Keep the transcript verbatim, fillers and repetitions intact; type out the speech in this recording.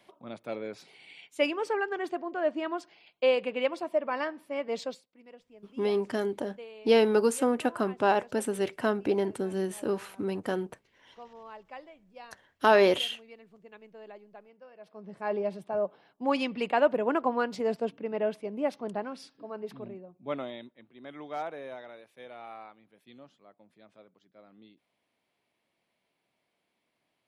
Buenas tardes. Seguimos hablando en este punto, decíamos eh, que queríamos hacer balance de esos primeros cien días. Me encanta. De... Y a mí me gusta mucho acampar, pues hacer camping, entonces, uff, me encanta. Como alcalde ya a ver. Muy bien el funcionamiento del ayuntamiento, eras concejal y has estado muy implicado, pero bueno, ¿cómo han sido estos primeros cien días? Cuéntanos, ¿cómo han discurrido? Bueno, en, en primer lugar, eh, agradecer a mis vecinos la confianza depositada en mí.